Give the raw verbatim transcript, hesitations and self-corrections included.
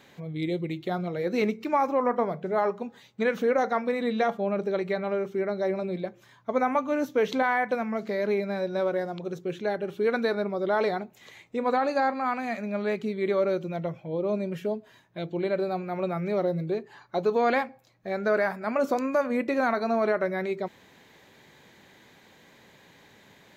Video പിടിക്കാമെന്നുള്ളത്. അത് എനിക്ക് മാത്രമല്ല കേട്ടോ, മറ്റൊരാൾക്കും ഇങ്ങനെ ഒരു ഫ്രീഡം ആ കമ്പനിയിലില്ല, ഫോൺ എടുത്ത് കളിക്കാനുള്ള ഒരു ഫ്രീഡം കാര്യങ്ങളൊന്നും ഇല്ല. അപ്പോൾ നമുക്കൊരു സ്പെഷ്യലായിട്ട് നമ്മൾ കെയർ ചെയ്യുന്ന എന്താ പറയുക, നമുക്കൊരു സ്പെഷ്യലായിട്ടൊരു ഫ്രീഡം തരുന്ന ഒരു മുതലാളിയാണ്. ഈ മുതലാളി കാരണമാണ് നിങ്ങളിലേക്ക് ഈ വീഡിയോ ഓരോ എത്തുന്നത് കേട്ടോ. ഓരോ നിമിഷവും പുള്ളിയുടെ അടുത്ത് നമ്മൾ നന്ദി പറയുന്നുണ്ട്. അതുപോലെ എന്താ പറയുക, നമ്മൾ സ്വന്തം വീട്ടിൽ നടക്കുന്ന പോലെ കേട്ടോ ഞാൻ ഈ